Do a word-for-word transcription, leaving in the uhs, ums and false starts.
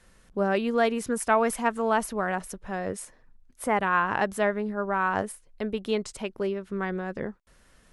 "Well, you ladies must always have the last word, I suppose," said I, observing her rise, and begin to take leave of my mother.